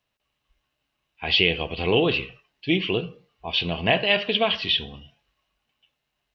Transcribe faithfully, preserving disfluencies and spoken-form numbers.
Hy seach op it horloazje, twijfele oft se noch net efkes wachtsje soene.